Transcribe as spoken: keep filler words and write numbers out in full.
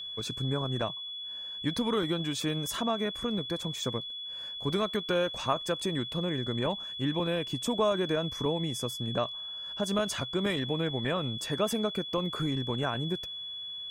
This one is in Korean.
것이 분명합니다. 유튜브로 의견 주신 사막의 푸른 늑대 청취자분. 고등학교 때 과학 잡지 뉴턴을 읽으며 일본의 기초과학에 대한 부러움이 있었습니다. 하지만 작금의 일본을 보면 제가 생각했던 그 일본이 아닌 듯